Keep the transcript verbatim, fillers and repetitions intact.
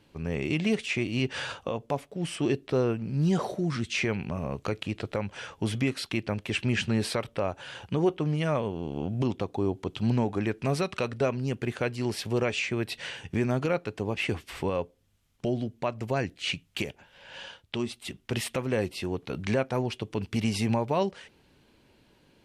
и легче, и по вкусу это не хуже, чем какие-то там узбекские там кишмишные сорта. Но вот у меня был такой опыт много лет назад, когда мне приходилось выращивать виноград, это вообще в полуподвальчике. То есть, представляете, вот для того, чтобы он перезимовал,